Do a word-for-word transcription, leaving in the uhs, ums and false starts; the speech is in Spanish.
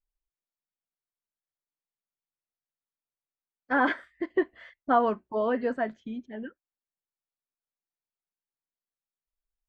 Ah, sabor pollo, salchicha, ¿no?